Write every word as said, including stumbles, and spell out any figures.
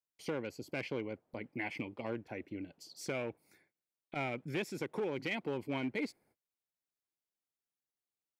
service, especially with like National Guard type units. So uh, this is a cool example of one based